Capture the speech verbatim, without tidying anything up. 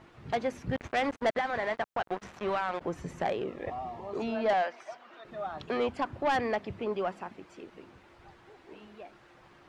are just good friends. Nadamana natakuwa bosi wangu sasa hivi. Yes. Nitakuwa na kipindi Wasafi T V. Yes.